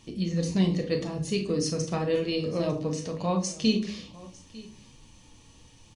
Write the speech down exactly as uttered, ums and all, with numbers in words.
izvrsnoj interpretaciji koju su ostvarili Leopold Stokowski